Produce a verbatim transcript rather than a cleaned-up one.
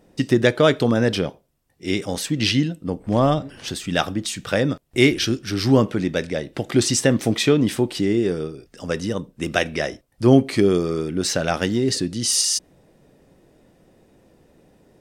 si tu es d'accord avec ton manager. Et ensuite, Gilles, donc moi, je suis l'arbitre suprême et je, je joue un peu les bad guys. Pour que le système fonctionne, il faut qu'il y ait, euh, on va dire, des bad guys. Donc, euh, le salarié se dit...